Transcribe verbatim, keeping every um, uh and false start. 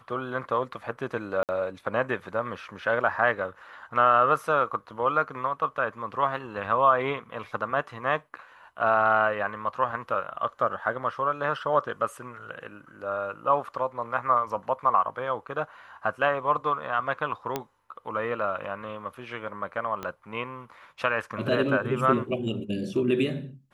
تقول اللي انت قلته في حتة ال- الفنادق في ده مش مش اغلى حاجة. انا بس كنت بقول لك النقطة بتاعت مطروح اللي هو ايه الخدمات هناك. آه يعني مطروح انت اكتر حاجة مشهورة اللي هي الشواطئ، بس ال- ال- لو افترضنا ان احنا ظبطنا العربية وكده هتلاقي برضو اماكن الخروج قليلة، يعني مفيش غير مكان ولا اتنين. شارع اسكندرية فتقريبا ما تروحش في تقريبا. مطروح غير سوق ليبيا.